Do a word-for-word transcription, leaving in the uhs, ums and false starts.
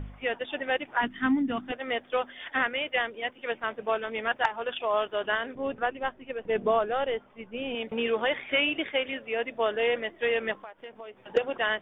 پیاده شدیم ولی از همون داخل مترو همه جمعیتی که به سمت بالا میومد در حال شعار دادن بود. ولی وقتی که به بالا رسیدیم نیروهای خیلی خیلی زیادی بالای مترو مفتح وایساده بودن.